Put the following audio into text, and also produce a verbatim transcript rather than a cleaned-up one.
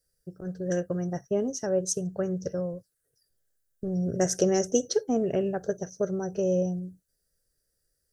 y con tus recomendaciones, a ver si encuentro mm, las que me has dicho en, en la plataforma que,